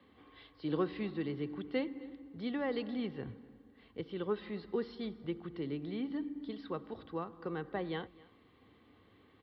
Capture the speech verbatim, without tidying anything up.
S'il refuse de les écouter, dis-le à l'Église. Et s'il refuse aussi d'écouter l'Église, qu'il soit pour toi comme un païen.